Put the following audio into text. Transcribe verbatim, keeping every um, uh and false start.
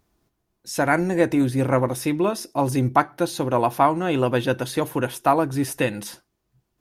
Seran negatius i irreversibles els impactes sobre la fauna i la vegetació forestal existents.